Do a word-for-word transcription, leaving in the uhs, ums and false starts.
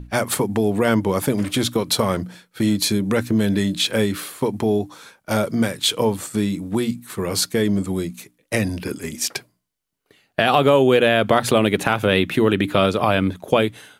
at Football Ramble. I think we've just got time for you to recommend each a football uh, match of the week for us, game of the week end at least. Uh, I'll go with uh, Barcelona Getafe purely because I am quite